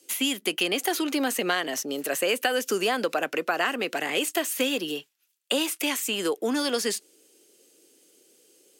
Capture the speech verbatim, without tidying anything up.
decirte que en estas últimas semanas, mientras he estado estudiando para prepararme para esta serie, este ha sido uno de los estudios